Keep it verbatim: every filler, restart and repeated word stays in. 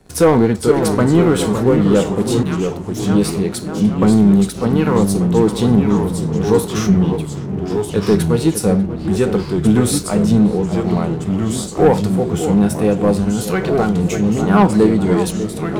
В целом говорит, что экспонируясь в влоге, я такой тень, я такой тень. Если эксп... по ним не экспонироваться, то тени будут жестко шуметь. Эта экспозиция где-то плюс один от нормально. По автофокусу у меня стоят базовые настройки, там я ничего не менял, для видео есть настройки.